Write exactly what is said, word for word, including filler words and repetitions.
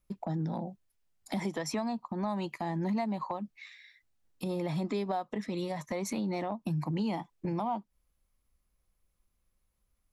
cuando la situación económica no es la mejor, eh, la gente va a preferir gastar ese dinero en comida, no va